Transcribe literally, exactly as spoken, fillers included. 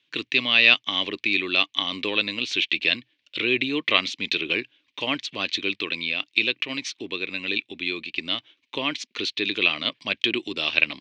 കൃത്യമായ ആവൃത്തിയിലുള്ള ആന്ദോളനങ്ങൾ സൃഷ്ടിക്കാൻ radio ട്രാൻസ്മിറ്ററുകൾ, quartz വാച്ചുകൾ തുടങ്ങിയ ഇലക്ട്രോണിക്സ് ഉപകരണങ്ങളിൽ ഉപയോഗിക്കുന്ന ക്വാർട്സ് ക്രിസ്റ്റലുകളാണ് മറ്റൊരു ഉദാഹരണം.